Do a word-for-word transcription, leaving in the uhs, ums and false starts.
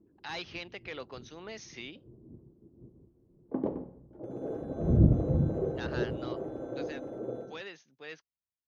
¿Hay gente que lo consume? Sí. Ajá, no. O sea, puedes, puedes